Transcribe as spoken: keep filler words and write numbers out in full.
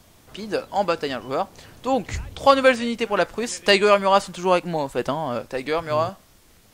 rapide en bataille un joueur. Donc trois nouvelles unités pour la Prusse. Tiger et Murat sont toujours avec moi en fait. Hein. Tiger, Murat.